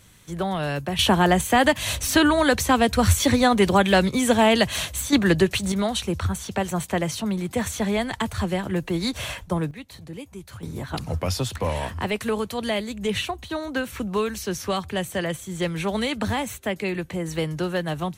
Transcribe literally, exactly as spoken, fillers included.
Bachar al-Assad. Selon l'Observatoire syrien des droits de l'homme, Israël cible depuis dimanche les principales installations militaires syriennes à travers le pays dans le but de les détruire. On passe au sport. Avec le retour de la Ligue des champions de football ce soir, place à la sixième journée. Brest accueille le P S V Eindhoven à vingt